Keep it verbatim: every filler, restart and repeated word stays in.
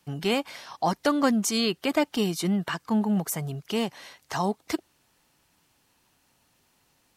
게 어떤 건지 깨닫게 해준 박건국 목사님께 더욱 특